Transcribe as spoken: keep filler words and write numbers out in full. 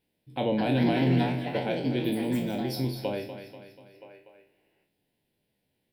Aber meiner Meinung nach behalten wir den Nominalismus bei.